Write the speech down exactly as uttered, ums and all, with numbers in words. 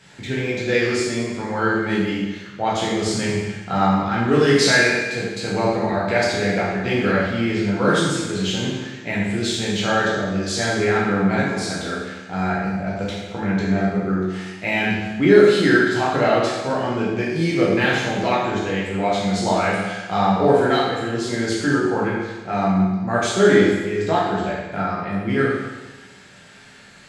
Tuning in today, listening from wherever you may be watching, listening. Um, I'm really excited to, to welcome our guest today, Doctor Dhingra. He is an emergency physician and physician in charge of the San Leandro Medical Center uh, at the Permanente Medical Group. And we are here to talk about, we're on the, the eve of National Doctors Day if you're watching this live, um, or if you're not, if you're listening to this pre-recorded, um, March thirtieth is Doctors Day. Um, and we are